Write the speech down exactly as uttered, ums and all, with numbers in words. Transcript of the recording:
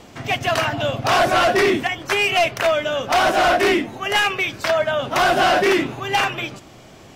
के जवानों आजादी, जंजीरें तोड़ो आजादी, गुलामी छोड़ो आजादी, गुलामी